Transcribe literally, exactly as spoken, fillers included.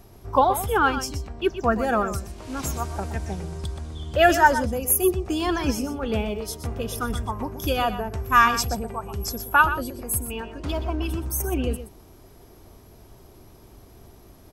confiante e poderosa na sua própria pele. Eu já ajudei centenas de mulheres com questões como queda, caspa recorrente, falta de crescimento e até mesmo psoríase.